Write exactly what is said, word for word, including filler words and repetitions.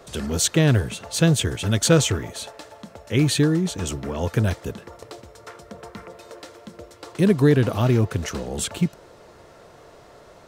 And with scanners, sensors, and accessories, A-Series is well connected. Integrated audio controls keep